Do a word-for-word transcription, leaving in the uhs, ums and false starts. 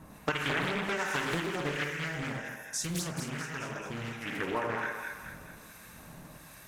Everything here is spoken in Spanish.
Originalmente era folclórico de Reina Añada, siendo la primera colaboración entre Warner.